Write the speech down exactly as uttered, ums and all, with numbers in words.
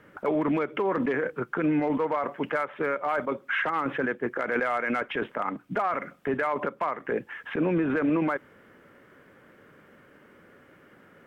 următor de când Moldova ar putea să aibă șansele pe care le are în acest an. Dar, pe de altă parte, să nu mizăm numai